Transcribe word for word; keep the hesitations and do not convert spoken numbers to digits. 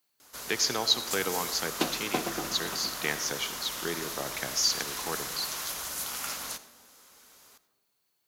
Dixon also played alongside Puccini in concerts, dance sessions, radio broadcasts, and recordings.